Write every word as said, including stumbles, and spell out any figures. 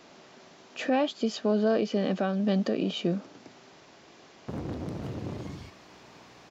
thrash disposal is an environmental issue